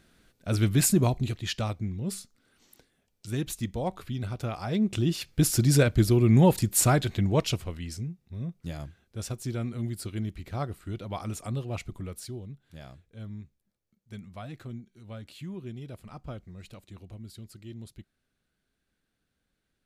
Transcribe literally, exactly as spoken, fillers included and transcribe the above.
Also wir wissen überhaupt nicht, ob die starten muss. Selbst die Borg Queen hatte eigentlich bis zu dieser Episode nur auf die Zeit und den Watcher verwiesen. Ne? Ja. Das hat sie dann irgendwie zu René Picard geführt, aber alles andere war Spekulation. Ja. Ähm, denn weil, weil Q René davon abhalten möchte, auf die Europa-Mission zu gehen, muss Picard